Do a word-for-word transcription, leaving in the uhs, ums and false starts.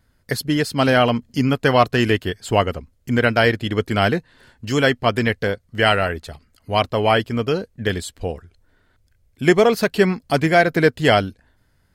S B S Malayalam ഇന്നത്തെ വാർത്തയിലേക്ക് സ്വാഗതം. ഇന്ന് രണ്ടായിരത്തി ഇരുപത്തിനാല് ജൂലൈ പതിനെട്ട് വ്യാഴാഴ്ച. വാർത്ത വായിക്കുന്നത് ഡെലിസ് പോൾ. ലിബറൽ സഖ്യം അധികാരത്തിലെത്തിയാൽ